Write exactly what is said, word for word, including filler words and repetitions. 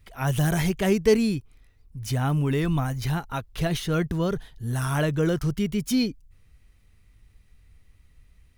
आजार आहे काहीतरी, ज्यामुळे माझ्या अख्ख्या शर्टवर लाळ गळत होती तिची.